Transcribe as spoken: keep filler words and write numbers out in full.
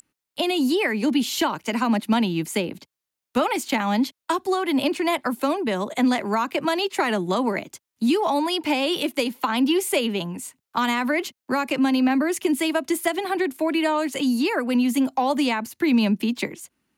In a year, you'll be shocked at how much money you've saved. Bonus challenge, upload an internet or phone bill and let Rocket Money try to lower it. You only pay if they find you savings. On average, Rocket Money members can save up to seven hundred forty dollars a year when using all the app's premium features.